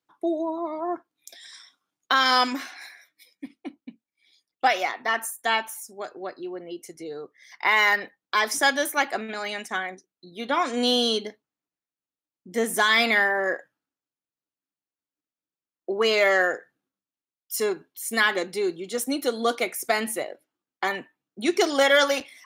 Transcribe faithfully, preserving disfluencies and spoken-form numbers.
for. Um, but yeah, that's that's what, what you would need to do. And I've said this like a million times. You don't need designer wear to snag a dude. You just need to look expensive. And you can literally,